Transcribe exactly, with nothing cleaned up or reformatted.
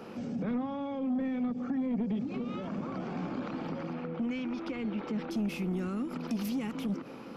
that all men are created equal. Né Michael Luther King junior, il vit à Atlanta.